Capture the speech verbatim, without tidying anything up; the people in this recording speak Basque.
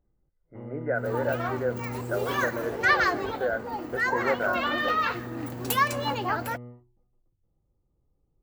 Mila bederatziehun eta hogeita hemeretzi urtean beste gerra.